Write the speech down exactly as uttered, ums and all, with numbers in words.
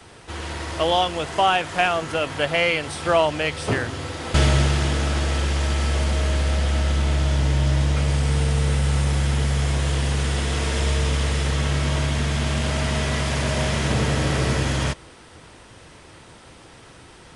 along with five pounds of the hay and straw mixture.